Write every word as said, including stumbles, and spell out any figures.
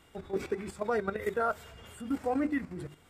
প্রত্যেকেই সবাই মানে এটা শুধু কমিটির পূজা।